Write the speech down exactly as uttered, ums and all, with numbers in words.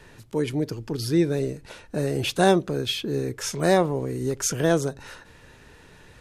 depois muito reproduzida em, em estampas que se levam e a que se reza.